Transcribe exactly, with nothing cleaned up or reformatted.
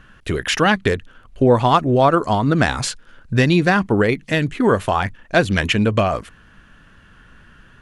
To extract it, pour hot water on the mass, then evaporate and purify as mentioned above.